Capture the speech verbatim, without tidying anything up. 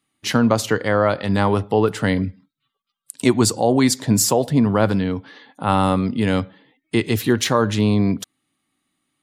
Churnbuster era and now with Bullet Train, it was always consulting revenue. Um, you know, if you're charging